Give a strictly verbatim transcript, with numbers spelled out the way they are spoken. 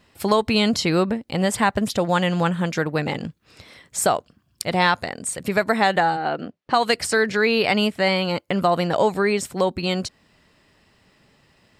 fallopian tube, and this happens to one in one hundred women. So it happens. If you've ever had um, pelvic surgery, anything involving the ovaries, fallopian